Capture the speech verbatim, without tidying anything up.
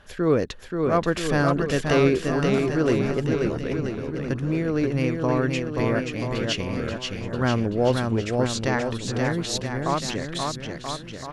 Through it, through Robert it, found Robert that they, that they really, really, but merely in a large, bare antechamber, around the walls of which were stacked with very spare objects.